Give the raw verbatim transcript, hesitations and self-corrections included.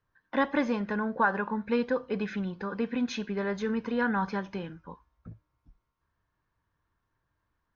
Rappresentano un quadro completo e definito dei principi della geometria noti al tempo.